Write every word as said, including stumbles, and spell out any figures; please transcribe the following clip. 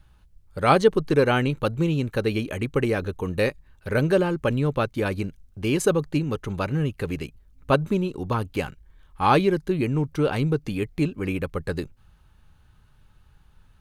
ராஜபுத்திர ராணி பத்மினியின் கதையை அடிப்படையாகக் கொண்ட ரங்கலால் பந்யோபாத்யாயின் தேசபக்தி மற்றும் வர்ணனை கவிதை பத்மினி உபாக்யான் ஆயிரத்து எண்ணூற்று ஐம்பத்து எட்டில் வெளியிடப்பட்டது.